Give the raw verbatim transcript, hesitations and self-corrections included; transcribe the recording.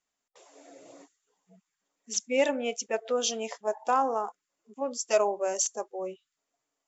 сбер мне тебя тоже не хватало вот здоровое с тобой